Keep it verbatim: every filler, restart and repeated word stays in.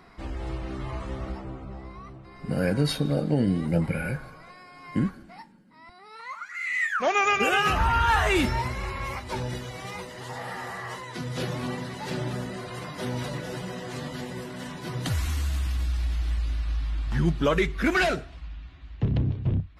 நான் எதை சொன்னாலும் நம்புறேன். You bloody criminal!